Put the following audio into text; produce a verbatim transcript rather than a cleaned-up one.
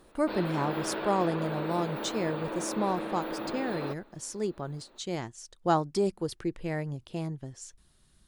Torpenhow was sprawling in a long chair with a small fox terrier asleep on his chest, while Dick was preparing a canvas.